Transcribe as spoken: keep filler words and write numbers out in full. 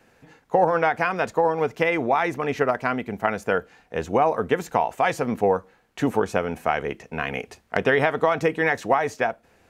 Korhorn dot com, that's Korhorn with K, wise money show dot com. You can find us there as well, or give us a call, five seven four, two four seven, five eight nine eight. All right, there you have it. Go out and take your next wise step.